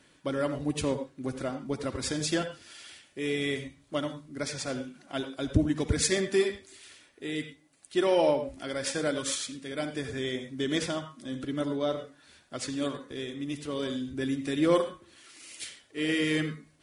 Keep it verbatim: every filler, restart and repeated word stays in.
valoramos mucho vuestra, vuestra presencia. Eh, bueno, gracias al, al, al público presente. Eh, quiero agradecer a los integrantes de, de mesa, en primer lugar al señor eh, ministro del, del Interior. Eh,